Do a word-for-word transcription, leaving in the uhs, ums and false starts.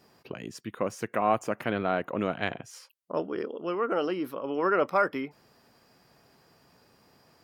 place because the guards are kind of like on our ass. Well, we, we we're going to leave. We're going to party.